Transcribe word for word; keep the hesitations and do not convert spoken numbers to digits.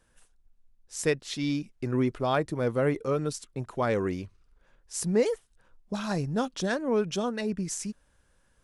said she in reply to my very earnest inquiry. "Smith? Why, not General John A B C